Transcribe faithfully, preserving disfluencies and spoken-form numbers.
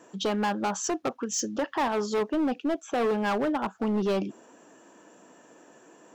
Ǧamal Laṣib akked Ṣeddiq Iɛeẓẓugen akken ad d-tawi awal ɣef wungal-a.